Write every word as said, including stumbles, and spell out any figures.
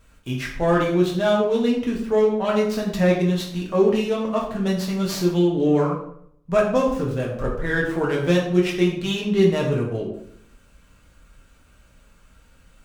Each party was now willing to throw on its antagonist the odium of commencing a civil war, but both of them prepared for an event which they deemed inevitable.